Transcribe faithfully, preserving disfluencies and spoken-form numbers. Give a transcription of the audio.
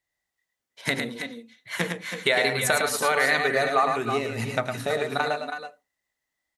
يعني يعني من سعر الصور يعني بجد لعمرو دياب، انت متخيل المعنى؟